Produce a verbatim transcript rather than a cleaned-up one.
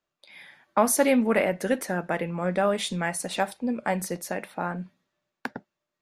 Außerdem wurde er Dritter bei den Moldauischen Meisterschaften im Einzelzeitfahren.